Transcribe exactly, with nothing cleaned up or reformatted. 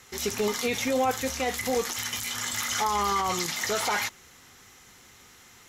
Chicken, if you want, you can put um just a